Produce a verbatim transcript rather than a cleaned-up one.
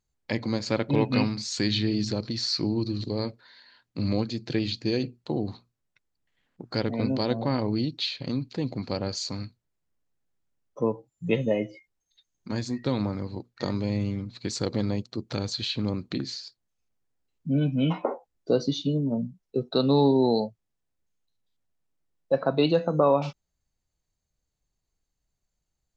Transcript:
Aí começaram a colocar Uhum. uns C G Is absurdos lá, um monte de três D, aí, pô, o cara É compara com normal. a Witch, aí não tem comparação. Pô, verdade. Mas então, mano, eu vou- também fiquei sabendo aí que tu tá assistindo One Piece. Uhum. Tô assistindo, mano. Eu tô no. Eu acabei de acabar o arco.